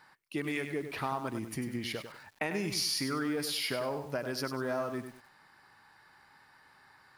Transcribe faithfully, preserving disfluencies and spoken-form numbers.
Give me a good comedy T V show. Any serious show that isn't reality